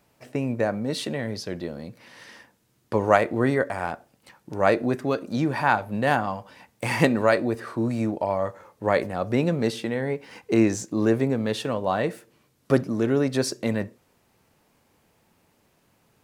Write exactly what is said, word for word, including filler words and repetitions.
thing that missionaries are doing, but right where you're at, right with what you have now, and right with who you are right now. Being a missionary is living a missional life, but literally just in a